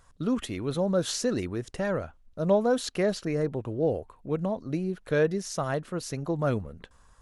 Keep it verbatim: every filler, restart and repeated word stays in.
Lootie was almost silly with terror, and although scarcely able to walk, would not leave Curdie's side for a single moment.